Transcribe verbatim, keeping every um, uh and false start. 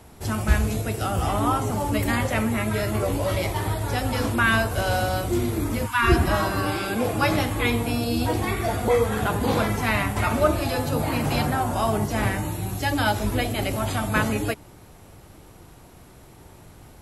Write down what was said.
trong ban mình phải ở đó xong lấy na trăm hàng giờ thì gồm ổn đẹp chân như bao như bao nụ mấy lần ngày thì đọc buồn trà đọc buồn khi dân chụp thì tiền đâu ổn trà chân ở complete này để con trong ban mình phải